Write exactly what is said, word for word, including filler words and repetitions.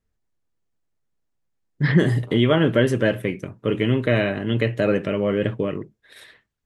Igual me parece perfecto, porque nunca, nunca es tarde para volver a jugarlo.